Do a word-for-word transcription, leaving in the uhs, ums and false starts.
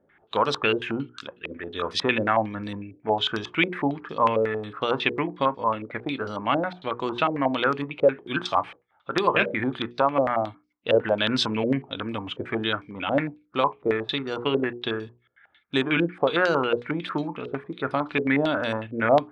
Godt og Skade Syd, eller det er det officielle navn, men en, vores street food og øh, Fredericia Brewpub og en café, der hedder Meyers, var gået sammen om at lave det, de kaldte øltræf. Og det var rigtig hyggeligt. Der var, jeg havde blandt andet som nogen af dem, der måske følger min egen blog, øh, set, jeg havde fået lidt, øh, lidt øl foræret af street food, og så fik jeg faktisk lidt mere af Nørre